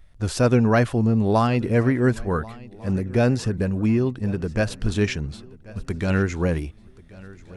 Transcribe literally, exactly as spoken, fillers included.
The Southern riflemen lined every earthwork, and the guns had been wheeled into the best positions, with the gunners ready.